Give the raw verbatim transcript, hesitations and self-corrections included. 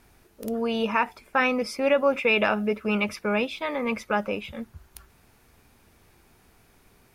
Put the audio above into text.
We have to find a suitable trade-off between exploration and exploitation.